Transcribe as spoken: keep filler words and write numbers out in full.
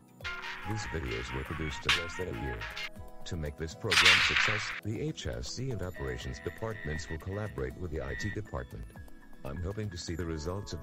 These videos were produced in less than a year. To make this program success, the H S C and operations departments will collaborate with the I T department. I'm hoping to see the results of